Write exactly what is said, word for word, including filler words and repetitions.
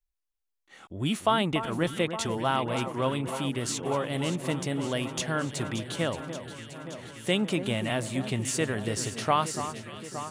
We find it horrific to allow a growing fetus or an infant in late term to be killed. Think again as you consider this atrocity.